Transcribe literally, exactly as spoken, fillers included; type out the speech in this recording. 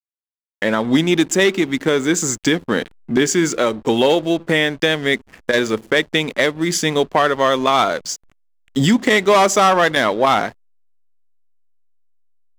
And we need to take it because this is different. This is a global pandemic that is affecting every single part of our lives. You can't go outside right now. Why?